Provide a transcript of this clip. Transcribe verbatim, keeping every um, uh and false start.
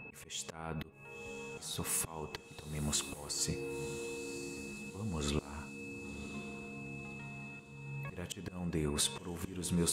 manifestado. Só falta que tomemos posse. Vamos lá. Gratidão, Deus, por ouvir os meus